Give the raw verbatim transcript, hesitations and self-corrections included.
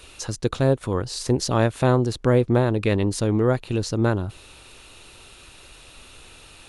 has declared for us, since I have found this brave man again in so miraculous a manner.